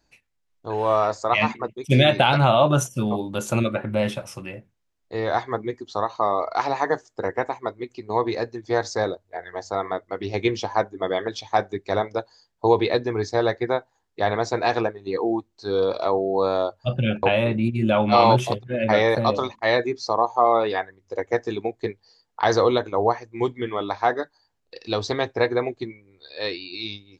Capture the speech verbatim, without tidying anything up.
هو الصراحة أحمد يعني سمعت مكي. عنها اه، بس و... بس انا ما بحبهاش اقصد يعني. إيه، احمد مكي بصراحه احلى حاجه في تراكات احمد مكي ان هو بيقدم فيها رساله، يعني مثلا ما ما بيهاجمش حد، ما بيعملش حد الكلام ده. هو بيقدم رساله كده. يعني مثلا اغلى من الياقوت، آه، او قطر او الحياة دي لو ما اه عملش قطر غيرها يبقى الحياه قطر كفاية. الحياه دي بصراحه يعني من التراكات اللي ممكن، عايز اقول لك لو واحد مدمن ولا حاجه، لو سمع التراك ده ممكن